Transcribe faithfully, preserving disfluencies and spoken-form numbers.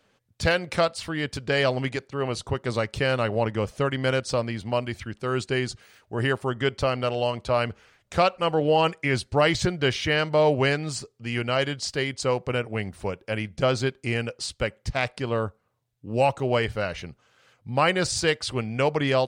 ten cuts for you today. Let me get through them as quick as I can. I want to go thirty minutes on these Monday through Thursdays. We're here for a good time, not a long time. Cut number one is Bryson DeChambeau wins the United States Open at Winged Foot, and he does it in spectacular walk-away fashion. Minus six when nobody else